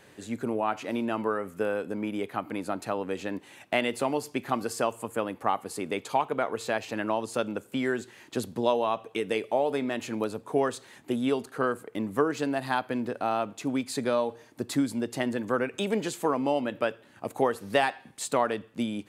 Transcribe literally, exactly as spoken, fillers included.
You can watch any number of the, the media companies on television, and it's almost becomes a self-fulfilling prophecy. They talk about recession, and all of a sudden the fears just blow up. It, they all they mentioned was, of course, the yield curve inversion that happened uh, two weeks ago, the twos and the tens inverted, even just for a moment. But of course, that started the